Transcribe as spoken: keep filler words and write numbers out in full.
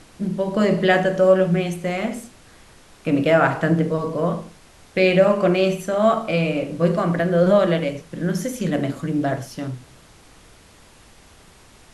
un poco de plata todos los meses, que me queda bastante poco, pero con eso eh, voy comprando dólares, pero no sé si es la mejor inversión.